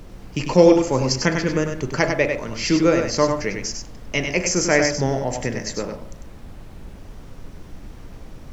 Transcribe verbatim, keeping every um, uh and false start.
He called for his countrymen to cut back on sugar and soft drinks and exercise more often as well.